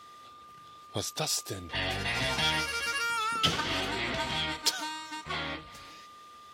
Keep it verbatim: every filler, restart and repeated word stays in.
Was ist das denn?